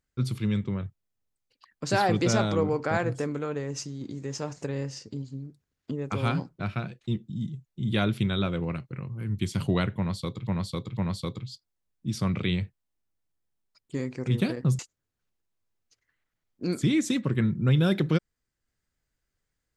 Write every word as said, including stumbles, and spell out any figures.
el sufrimiento humano. O sea, empieza a Disfruta los provocar perros. temblores y, y desastres y, y de todo, Ajá, ¿no? ajá. Y, y, y ya al final la devora, pero empieza a jugar con nosotros, con nosotros, con nosotros. Y sonríe. Qué, qué Y ya. horrible. nos- Mm, Sí, sí, porque no hay nada que pueda